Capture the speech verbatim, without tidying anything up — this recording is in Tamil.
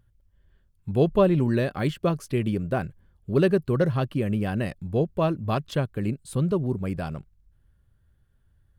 போபாலில் உள்ள ஐஷ்பாக் ஸ்டேடியம் தான் உலகத் தொடர் ஹாக்கி அணியான போபால் பாத்ஷாக்களின் சொந்த ஊர் மைதானம்.